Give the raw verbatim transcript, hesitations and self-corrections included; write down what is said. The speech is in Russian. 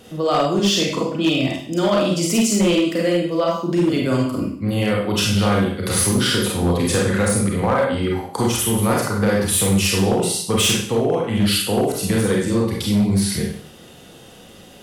была выше и крупнее. Но и действительно я никогда не была худым ребенком. Мне очень жаль это слышать. Вот, я тебя прекрасно понимаю. И хочется узнать, когда это все началось. Вообще, кто или что в тебе зародило такие мысли?